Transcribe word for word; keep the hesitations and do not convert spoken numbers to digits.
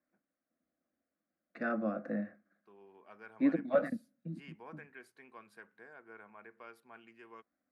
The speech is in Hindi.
क्या बात है! तो अगर ये तो हमारे बहुत पास है। जी, बहुत इंटरेस्टिंग कॉन्सेप्ट है। अगर हमारे पास मान लीजिए वर्क